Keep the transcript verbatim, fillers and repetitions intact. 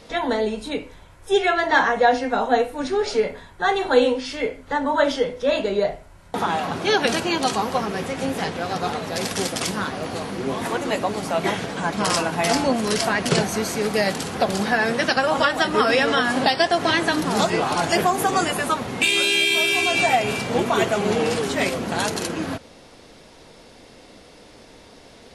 正门离去。记者问到阿娇是否会复出時，媽妮回應是，但不會是這個月。呢個肥仔經有個廣告係咪即係經常咗個牛仔褲品牌嗰個？嗰啲咪廣告手都拍咗㗎啦，係啊。咁會唔會快啲有少少嘅動向？即係大家都關心佢啊嘛，大家都關心佢。你放心啦，你小心，放心啦，即係好快就會出嚟同大家見面。